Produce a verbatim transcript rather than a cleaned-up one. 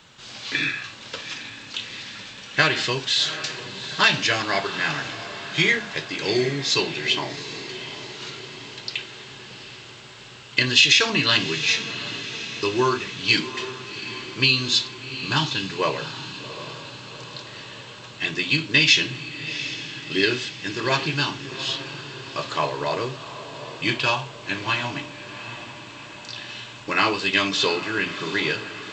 Howdy, folks. I'm John Robert Mallard, here at the Old Soldiers' Home. In the Shoshone language, the word Ute means mountain dweller, and the Ute Nation live in the Rocky Mountains of Colorado, Utah, and Wyoming. When I was a young soldier in Korea,